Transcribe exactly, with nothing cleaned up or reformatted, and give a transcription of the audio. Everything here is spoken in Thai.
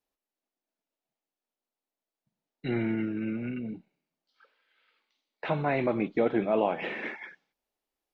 อืมทำไมบะหมี่เกี๊ยวถึงอร่อย